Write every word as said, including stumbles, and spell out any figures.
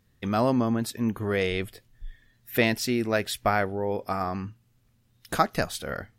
Mellow Moments Engraved, fancy like spiral um, cocktail stirrer.